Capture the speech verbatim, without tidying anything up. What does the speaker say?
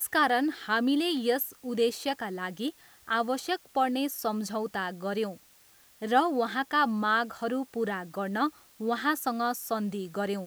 त्यसकारण हामीले यस उद्देश्यका लागि आवश्यक पर्ने सम्झौता गऱ्यौँ र उहाँका मागहरू पुरा गर्न उहाँसँग सन्धि गऱ्यौँ।